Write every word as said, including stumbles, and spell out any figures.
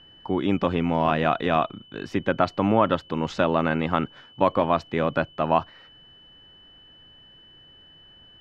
kuin intohimoa ja, ja sitten tästä on muodostunut sellainen ihan vakavasti otettava